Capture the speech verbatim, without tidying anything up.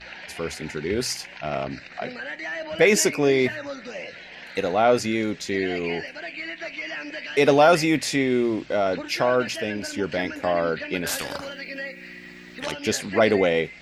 it's first introduced. Um, I, basically, it allows you to it allows you to uh, charge things to your bank card in a store, like just right away